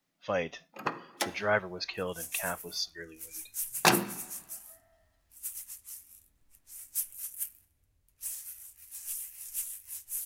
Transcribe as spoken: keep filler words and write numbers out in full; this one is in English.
fight, the driver was killed and Cap was severely wounded.